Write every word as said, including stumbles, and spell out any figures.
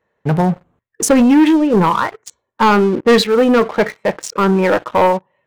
So usually not. Um, there's really no quick fix on Miracle.